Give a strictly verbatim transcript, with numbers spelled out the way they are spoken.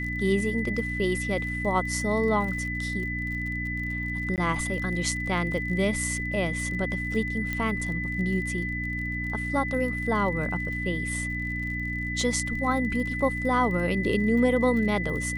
gazing into the face he had fought so long to keep. At last I understand that this is but a fleeting phantom of beauty, a fluttering flower of a face, just one beautiful flower in the innumerable meadows